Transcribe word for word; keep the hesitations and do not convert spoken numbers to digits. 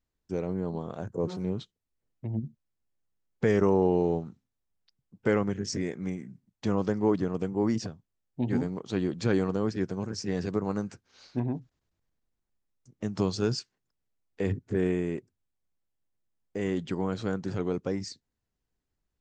traer a mi mamá a Estados Unidos, Ujú. pero, pero mi reside- mi, yo no tengo, yo no tengo visa. Yo Ujú. tengo, o sea, yo, o sea, yo no tengo visa, yo tengo residencia permanente. Ujú. Entonces, este, eh, yo con eso entro y salgo del país.